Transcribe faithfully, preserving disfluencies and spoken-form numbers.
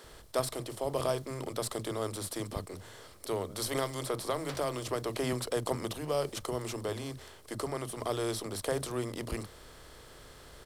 das könnt ihr vorbereiten und das könnt ihr in eurem System packen. So, deswegen haben wir uns halt zusammengetan und ich meinte, okay Jungs, ey, kommt mit rüber, ich kümmere mich um Berlin, wir kümmern uns um alles, um das Catering, ihr bringt